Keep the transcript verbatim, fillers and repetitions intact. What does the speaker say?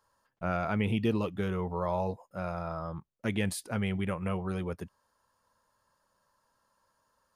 Uh, I mean, he did look good overall um, against. I mean, we don't know really what the